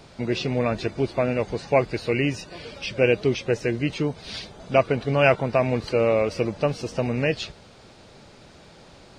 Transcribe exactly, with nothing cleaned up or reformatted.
Am greșit mult la început, spaniolii au fost foarte solizi și pe retur și pe serviciu, dar pentru noi a contat mult să, să luptăm, să stăm în meci.